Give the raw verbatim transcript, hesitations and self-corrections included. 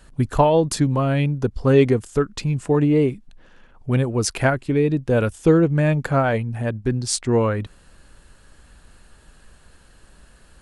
We called to mind the plague of thirteen forty-eight, when it was calculated that a third of mankind had been destroyed.